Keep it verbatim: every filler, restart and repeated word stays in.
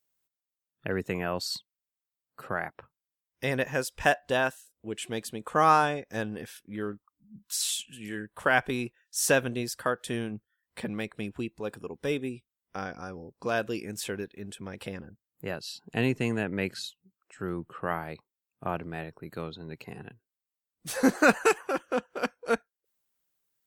Everything else, crap. And it has pet death, which makes me cry, and if your your crappy seventies cartoon can make me weep like a little baby, I, I will gladly insert it into my canon. Yes, anything that makes Drew cry automatically goes into canon.